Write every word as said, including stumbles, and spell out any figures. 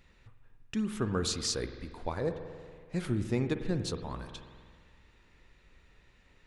Do for mercy's sake be quiet. Everything depends upon it.